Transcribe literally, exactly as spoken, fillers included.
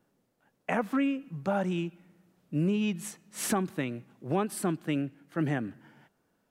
Everybody needs something, wants something from him.